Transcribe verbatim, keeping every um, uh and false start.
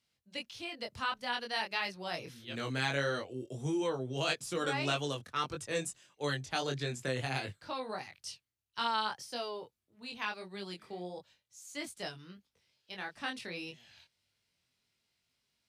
the kid that popped out of that guy's wife. Yep. No matter who or what sort right? of level of competence or intelligence they had. Correct. Uh, so we have a really cool system in our country.